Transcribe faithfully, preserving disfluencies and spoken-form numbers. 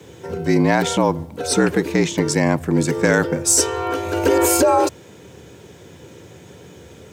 The National Certification Exam for Music Therapists.